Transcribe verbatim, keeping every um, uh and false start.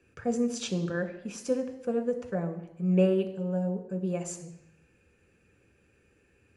presence chamber, he stood at the foot of the throne and made a low obeisance.